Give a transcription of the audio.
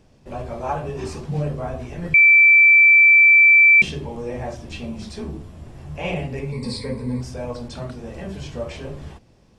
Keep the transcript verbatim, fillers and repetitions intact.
Like a lot of it is supported by the image. Leadership over there has to change too. And they need to strengthen themselves in terms of their infrastructure.